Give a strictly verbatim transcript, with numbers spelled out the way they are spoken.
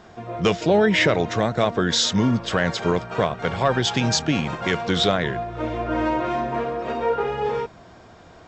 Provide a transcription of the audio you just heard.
The Flory shuttle truck offers smooth transfer of crop at harvesting speed if desired.